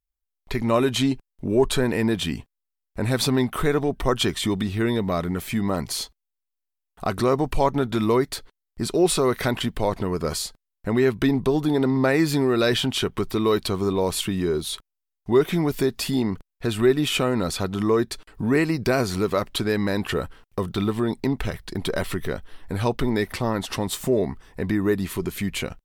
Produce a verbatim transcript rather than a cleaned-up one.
technology, water and energy, and have some incredible projects you'll be hearing about in a few months. Our global partner Deloitte is also a country partner with us, and we have been building an amazing relationship with Deloitte over the last three years. Working with their team has really shown us how Deloitte really does live up to their mantra of delivering impact into Africa and helping their clients transform and be ready for the future.